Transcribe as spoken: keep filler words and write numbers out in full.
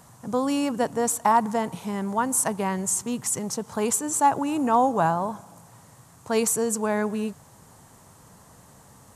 I believe that this Advent hymn once again speaks into places that we know well, places where we